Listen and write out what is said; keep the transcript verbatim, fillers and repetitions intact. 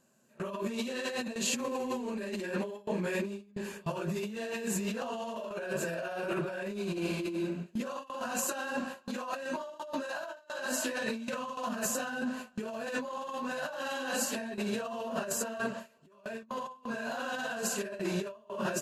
راوی نشونه مؤمنین، هادی زیارت اربعین. یا حسن یا امام عسکری، یا حسن یا امام عسکری، یا حسن یا امام عسکری، یا حسن